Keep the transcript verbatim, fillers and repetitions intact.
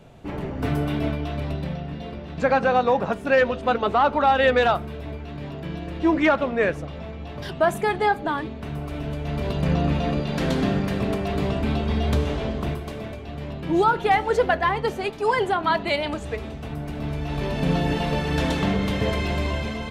जगह जगह लोग हंस रहे, मुझ पर मजाक उड़ा रहे हैं मेरा। क्यों किया तुमने ऐसा? बस कर दे अफनान। हुआ क्या है मुझे बताएं तो सही, क्यों इल्जामात दे रहे हैं मुझ पे?